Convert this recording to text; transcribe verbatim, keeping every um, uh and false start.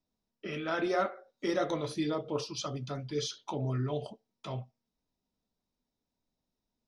El área era conocida por sus habitantes como Long Tom.